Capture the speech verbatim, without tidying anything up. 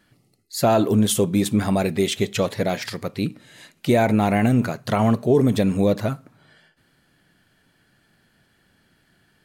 साल उन्नीस सौ बीस में हमारे देश के चौथे राष्ट्रपति के आर नारायणन का त्रावणकोर में जन्म हुआ था।